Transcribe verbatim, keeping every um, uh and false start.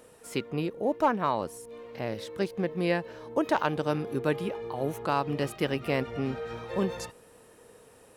Sydney Opernhaus. Er spricht mit mir unter anderem über die Aufgaben des Dirigenten und